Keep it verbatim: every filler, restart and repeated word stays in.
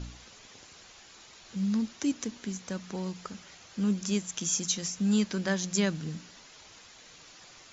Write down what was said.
Ну ты-то пиздоболка, ну детский сейчас нету дождя, блин.